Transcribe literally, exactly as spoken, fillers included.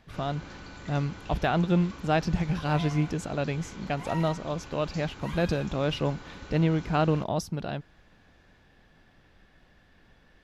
fahren. Ähm, auf der anderen Seite der Garage sieht es allerdings ganz anders aus. Dort herrscht komplette Enttäuschung. Danny Ricciardo und Austin mit einem